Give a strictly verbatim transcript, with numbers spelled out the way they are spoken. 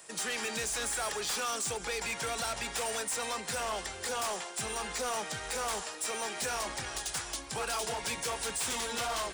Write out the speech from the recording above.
Dreaming this since I was young, so baby girl, I'll be going till I'm gone, gone, till I'm gone, gone, till I'm gone. But I won't be gone for too long.